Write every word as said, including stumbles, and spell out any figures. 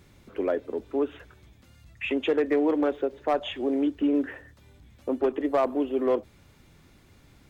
Tu l-ai propus și în cele din urmă să-ți faci un meeting împotriva abuzurilor.